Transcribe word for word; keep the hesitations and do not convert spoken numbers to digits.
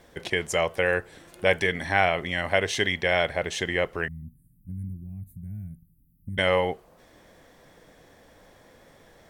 kids out there that didn't have, you know, had a shitty dad, had a shitty upbringing. And then to watch that, you know,